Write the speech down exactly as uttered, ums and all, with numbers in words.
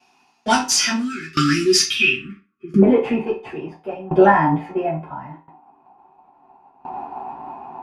Once Hammurabi was king, his military victories gained land for the empire.